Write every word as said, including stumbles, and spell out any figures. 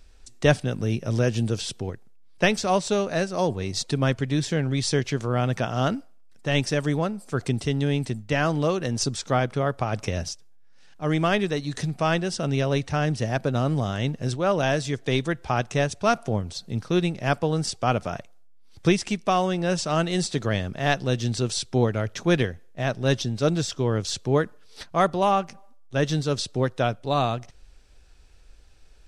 Definitely a legend of sport. Thanks also, as always, to my producer and researcher, Veronica Ahn. Thanks, everyone, for continuing to download and subscribe to our podcast. A reminder that you can find us on the L A Times app and online, as well as your favorite podcast platforms, including Apple and Spotify. Please keep following us on Instagram, at Legends of Sport, our Twitter, at Legends underscore of Sport, our blog, legends of sport dot blog,